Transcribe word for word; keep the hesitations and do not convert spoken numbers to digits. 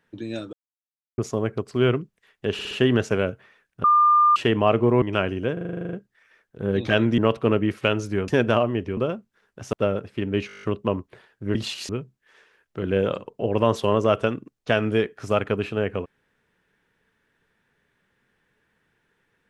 Dünyada. Sana katılıyorum. Ya şey mesela şey Margot Robbie haliyle e, kendi Not Gonna Be Friends diyor. Devam ediyor da. Mesela filmde hiç unutmam. İlişkisi. Böyle oradan sonra zaten kendi kız arkadaşına yakaladı.